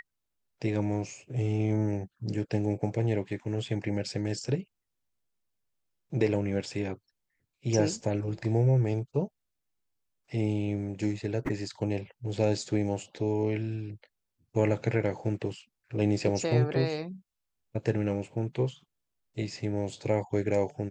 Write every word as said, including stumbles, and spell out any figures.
Digamos, em, yo tengo un compañero que conocí en primer semestre de la universidad y Sí, hasta el último momento em, yo hice la tesis con él. O sea, estuvimos todo el, toda la carrera juntos. La qué iniciamos juntos, chévere. la terminamos juntos, e hicimos trabajo de grado juntos.